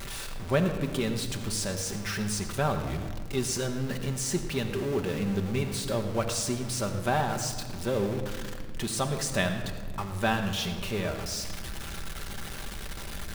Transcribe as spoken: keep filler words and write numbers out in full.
when it begins to possess intrinsic value, is an incipient order in the midst of what seems a vast, though, to some extent, a vanishing chaos.